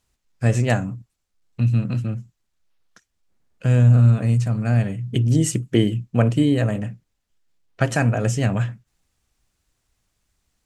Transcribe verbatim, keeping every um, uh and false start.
อะไรสักอย่างอือฮึอือฮึเออเอออันนี้จำได้เลยอีกยี่สิบปีวันที่อะไรนะพระจันทร์อะไรสักอย่างวะ